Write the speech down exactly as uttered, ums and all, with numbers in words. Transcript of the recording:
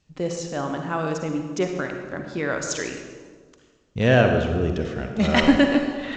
this film and how it was maybe different from Hero Street. Yeah, it was really different. Uh,